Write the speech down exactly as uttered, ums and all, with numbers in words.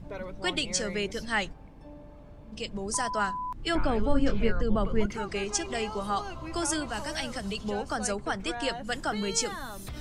quyết định trở về Thượng Hải. Kiện bố ra tòa, yêu cầu vô hiệu việc từ bỏ quyền thừa kế trước đây của họ. Cô Dư và các anh khẳng định bố còn giấu khoản tiết kiệm vẫn còn mười triệu.